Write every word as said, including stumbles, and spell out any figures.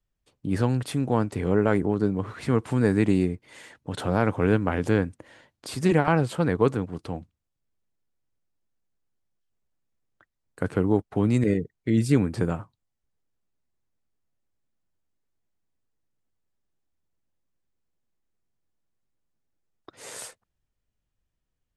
이성 친구한테 연락이 오든 뭐 흑심을 푸는 애들이 뭐 전화를 걸든 말든 지들이 알아서 쳐내거든 보통. 그러니까 결국 본인의 의지 문제다.